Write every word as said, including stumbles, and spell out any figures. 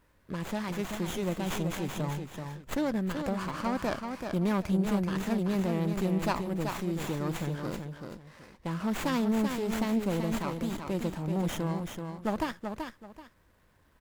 马车还是持续的在行驶中，所有的马都好好的，也没有听见马车里面的人尖叫或者是血流成河。然后下一幕是山贼的小弟对着头目说：“老大，老大，老大。”